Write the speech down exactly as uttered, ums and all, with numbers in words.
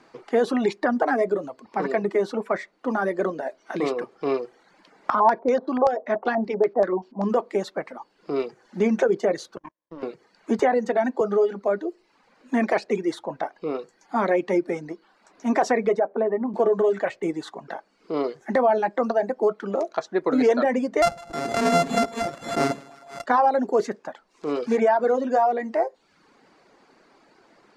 కేసుల లిస్ట్ అంతా నా దగ్గర ఉంది. అప్పుడు పదకొండు కేసులు ఫస్ట్ నా దగ్గర ఉంది ఆ లిస్టు. ఆ కేసుల్లో ఎట్లాంటివి పెట్టారు, ముందు ఒక కేసు పెట్టడం, దీంట్లో విచారిస్తున్నాం, విచారించడానికి కొన్ని రోజుల పాటు నేను కస్టడీకి తీసుకుంటా, రైట్ అయిపోయింది, ఇంకా సరిగ్గా చెప్పలేదండి ఇంకో రెండు రోజులు కస్టడీ తీసుకుంటా. అంటే వాళ్ళు ఎట్ట ఉంటది అంటే కోర్టుల్లో ఎన్ని అడిగితే కావాలని కోసిస్తారు. మీరు యాభై రోజులు కావాలంటే